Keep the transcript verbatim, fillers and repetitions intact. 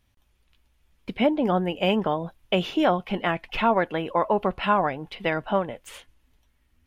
Depending on the angle, a heel can act cowardly or overpowering to their opponents.